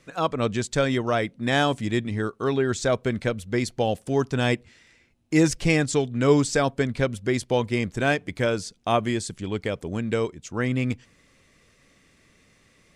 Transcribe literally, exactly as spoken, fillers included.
up, and I'll just tell you right now, if you didn't hear earlier, South Bend Cubs baseball for tonight is canceled. No South Bend Cubs baseball game tonight because, obvious, if you look out the window, it's raining.